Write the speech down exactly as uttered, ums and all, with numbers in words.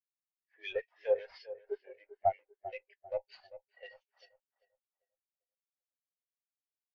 Für letzteres benötigt man Blackbox-Tests.